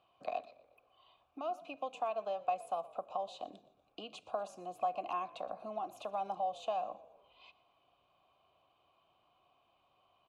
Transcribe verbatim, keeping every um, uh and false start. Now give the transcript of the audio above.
good. Most people try to live by self-propulsion. Each person is like an actor who wants to run the whole show.